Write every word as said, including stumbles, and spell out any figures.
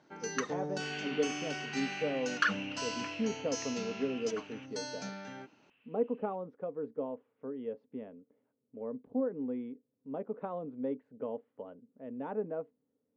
If you haven't and get a chance to do so, if you choose tell something, we'd really, really appreciate that. Michael Collins covers golf for E S P N. More importantly, Michael Collins makes golf fun, and not enough